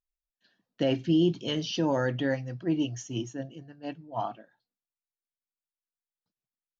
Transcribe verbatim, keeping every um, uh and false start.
They feed inshore during the breeding season in the midwater.